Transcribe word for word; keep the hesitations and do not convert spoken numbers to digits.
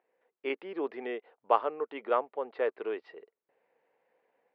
এটির অধীনে বাহান্নটি গ্রাম পঞ্চায়েত রয়েছে।